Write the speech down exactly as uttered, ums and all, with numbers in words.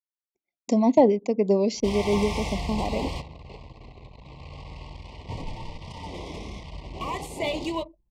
Tu mai ti ha detto che devo scegliere io cosa fare? I'd say you